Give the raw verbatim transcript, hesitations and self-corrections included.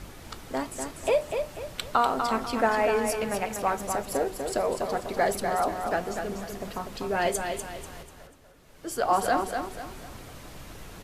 that's it. I'll talk to you guys in my next Vlogmas episode, so I'll talk to you guys tomorrow. God, this is the most I've talked to you guys. This is awesome.